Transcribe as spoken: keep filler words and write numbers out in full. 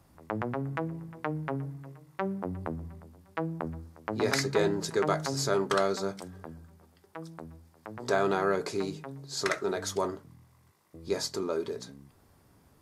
Yes, again, to go back to the sound browser, down arrow key, select the next one, yes to load it.